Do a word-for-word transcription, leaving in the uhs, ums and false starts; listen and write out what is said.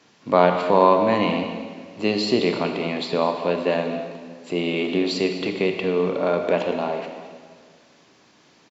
But for many, this city continues to offer them the elusive ticket to a better life.